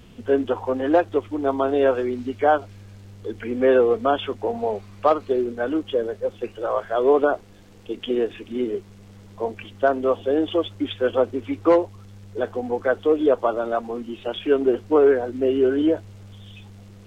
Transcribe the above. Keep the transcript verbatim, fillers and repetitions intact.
contentos con el acto. Fue una manera de reivindicar el primero de mayo como parte de una lucha de la clase trabajadora que quiere seguir conquistando ascensos, y se ratificó la convocatoria para la movilización del jueves al mediodía